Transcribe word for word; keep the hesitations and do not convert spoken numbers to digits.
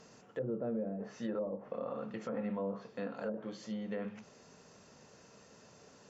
There's a time where I see a lot of uh different animals and I like to see them